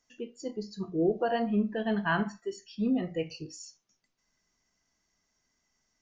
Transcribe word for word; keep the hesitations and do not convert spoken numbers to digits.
Spitze bis zum oberen hinteren Rand des Kiemendeckels.